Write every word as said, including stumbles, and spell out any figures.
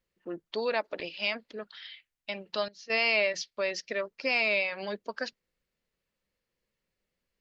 cultura, por ejemplo. Entonces, pues creo que muy pocas